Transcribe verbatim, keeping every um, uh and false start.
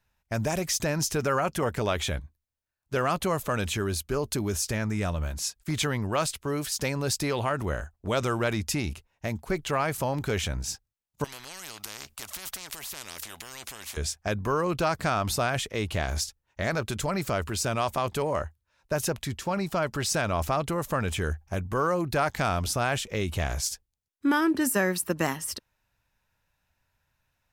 And that extends to their outdoor collection. Their outdoor furniture is built to withstand the elements, featuring rust-proof stainless steel hardware, weather-ready teak, and quick-dry foam cushions. For Memorial Day, get fifteen percent off your Burrow purchase at burrow.com slash ACAST and up to twenty-five percent off outdoor. That's up to twenty-five percent off outdoor furniture at burrow.com slash ACAST. Mom deserves the best.